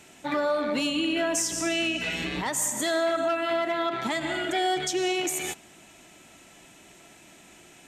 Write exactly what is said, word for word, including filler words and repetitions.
Will be as free as the bird up in the trees.